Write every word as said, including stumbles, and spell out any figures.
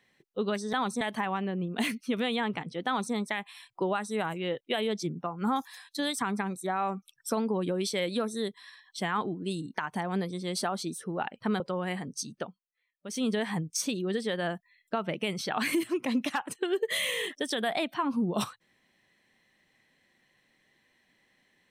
如果是像我现在台湾的你们有没有一样的感觉？但我现在在国外是越来越越来越紧绷，然后就是常常只要中国有一些又是想要武力打台湾的这些消息出来，他们都会很激动，我心里就会很气，我就觉得告北更小很尴尬，就是就觉得哎、欸、胖虎哦。